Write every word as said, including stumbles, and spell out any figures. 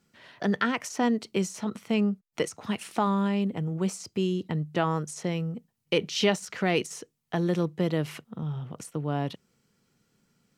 An accent is something that's quite fine and wispy and dancing. It just creates a little bit of, oh, what's the word?